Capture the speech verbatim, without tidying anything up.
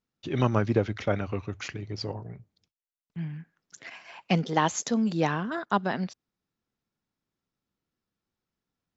immer mal wieder für kleinere Rückschläge sorgen. Mhm. Entlastung ja, aber im